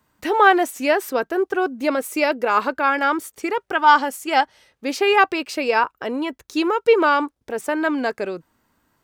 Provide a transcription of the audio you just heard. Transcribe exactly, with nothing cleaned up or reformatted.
वर्धमानस्य स्वतन्त्रोद्यमस्य ग्राहकाणां स्थिरप्रवाहस्य विषयापेक्षया अन्यत् किमपि मां प्रसन्नं न करोति।